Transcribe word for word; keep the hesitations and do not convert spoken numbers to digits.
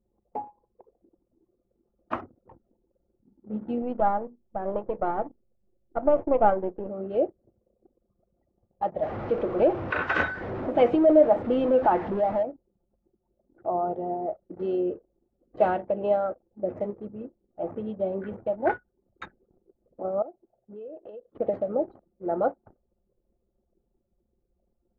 भीगी हुई दाल डालने के बाद अब मैं इसमें डाल देती हूँ ये अदरक के टुकड़े। बस ऐसे ही मैंने रफली इन्हें काट लिया है। और ये चार कलियाँ लहसुन की भी ऐसे ही जाएंगी इसके अंदर। और ये एक छोटा चम्मच नमक,